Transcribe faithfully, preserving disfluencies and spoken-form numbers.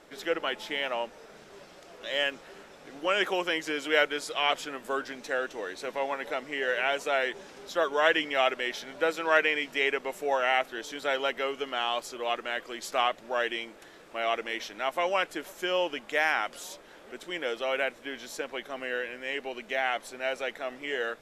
Just go to my channel, and one of the cool things is we have this option of virgin territory. So if I want to come here, as I start writing the automation, it doesn't write any data before or after. As soon as I let go of the mouse, it'll automatically stop writing my automation. Now if I want to fill the gaps between those, all I'd have to do is just simply come here and enable the gaps, and as I come here,